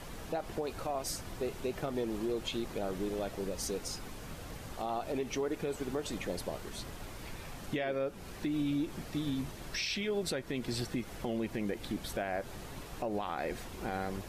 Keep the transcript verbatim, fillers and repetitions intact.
that point cost, they, they come in real cheap, and I really like where that sits. Uh, and enjoyed it because with emergency transponders. Yeah, the the the shields, I think, is just the only thing that keeps that alive. Um,